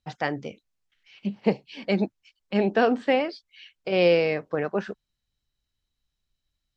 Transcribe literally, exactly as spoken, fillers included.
bastante. Entonces, eh, bueno, pues